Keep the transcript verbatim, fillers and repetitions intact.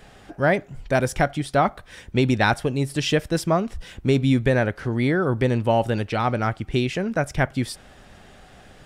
right? That has kept you stuck. Maybe that's what needs to shift this month. Maybe you've been at a career or been involved in a job and occupation that's kept you stuck.